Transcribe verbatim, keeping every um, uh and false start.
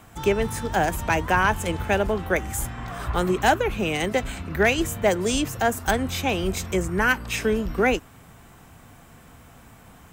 given to us by God's incredible grace. On the other hand, grace that leaves us unchanged is not true grace.